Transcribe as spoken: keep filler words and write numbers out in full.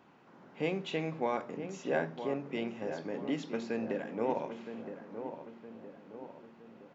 Heng Cheng Hwa and Seah Kian Peng has Met This Person that I know of